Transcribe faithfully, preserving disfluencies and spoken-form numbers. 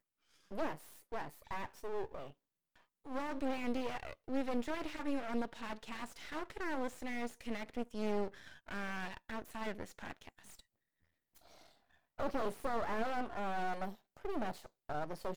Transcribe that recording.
Yes, yes, absolutely. Well, Brandy, we've enjoyed having you on the podcast. How can our listeners connect with you uh, outside of this podcast? Okay, so I am on pretty much all the social